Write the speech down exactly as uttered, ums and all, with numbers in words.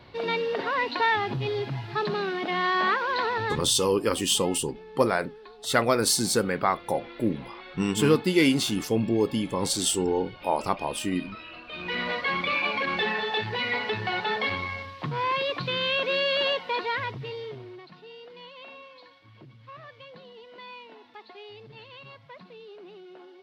什么时候要去搜索，不然相关的事证没办法巩固嘛。嗯，所以说第一个引起风波的地方是说，哦，他跑去